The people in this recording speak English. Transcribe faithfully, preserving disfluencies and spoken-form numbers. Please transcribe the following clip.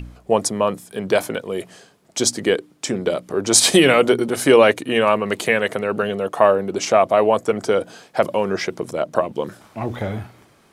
once a month indefinitely just to get tuned up, or just, you know, to, to feel like, you know, I'm a mechanic and they're bringing their car into the shop. I want them to have ownership of that problem. Okay.